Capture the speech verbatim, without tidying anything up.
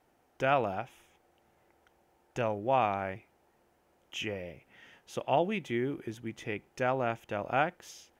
del f, del y, j. So all we do is we take del f del x,